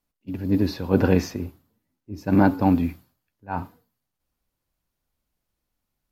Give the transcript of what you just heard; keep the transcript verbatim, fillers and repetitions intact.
Il venait de se redresser, et sa main tendue, là.